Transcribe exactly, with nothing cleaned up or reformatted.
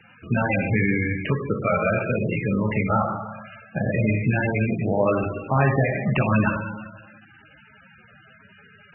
name who took the photo so that you can look him up. Uh, his name was Isaac Diner.